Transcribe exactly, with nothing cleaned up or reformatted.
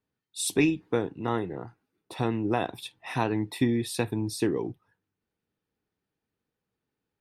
Speedbird Niner turned left heading to seven zero.